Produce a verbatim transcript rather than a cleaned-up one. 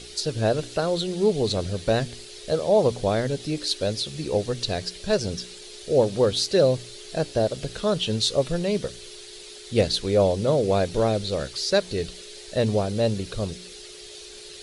must have had a thousand rubles on her back, and all acquired at the expense of the overtaxed peasant, or worse still, at that of the conscience of her neighbor. Yes, we all know why bribes are accepted, and why men become